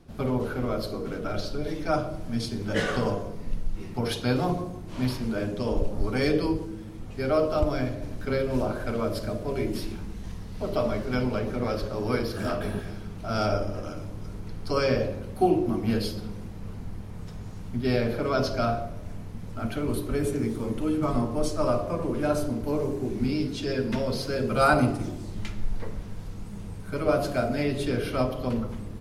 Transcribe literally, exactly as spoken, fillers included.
prvog hrvatskog redarstvenika. Mislim da je to pošteno, mislim da je to u redu, jer od tamo je krenula hrvatska policija. Od tamo je krenula i hrvatska vojska, ali a, to je kultno mjesto gdje je Hrvatska na čelu s predsjednikom Tuđmanom poslala prvu jasnu poruku: mi ćemo se braniti. Hrvatska neće šaptom